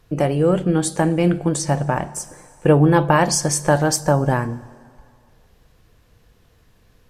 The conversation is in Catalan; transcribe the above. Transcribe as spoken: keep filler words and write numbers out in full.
L'interior no estan ben conservats, però una part s'està restaurant.